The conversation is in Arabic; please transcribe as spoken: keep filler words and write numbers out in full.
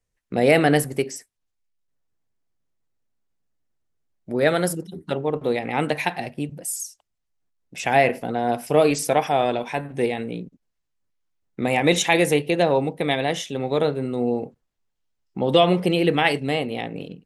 ما ياما ناس بتكسب وياما ناس بتخسر برضه، يعني عندك حق اكيد، بس مش عارف، انا في رأيي الصراحة لو حد يعني ما يعملش حاجة زي كده، هو ممكن ما يعملهاش لمجرد انه موضوع ممكن يقلب معاه ادمان يعني.